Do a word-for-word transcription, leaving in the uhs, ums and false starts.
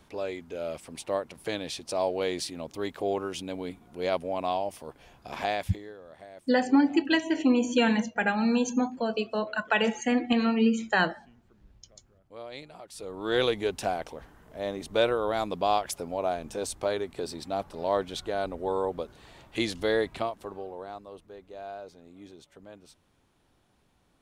Played uh, from start to finish. It's always, you know, three quarters and then we, we have one off or a half here or a half. Las múltiples definiciones para un mismo código aparecen en un listado. Well, Enoch's a really good tackler, and he's better around the box than what I anticipated because he's not the largest guy in the world, but he's very comfortable around those big guys, and he uses tremendous